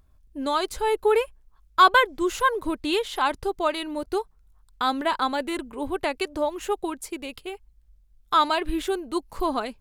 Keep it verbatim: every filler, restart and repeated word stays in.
নয় ছয় করে আবার দূষণ ঘটিয়ে স্বার্থপরের মতো আমরা আমাদের গ্রহটাকে ধ্বংস করছি দেখে আমার ভীষণ দুঃখ হয়।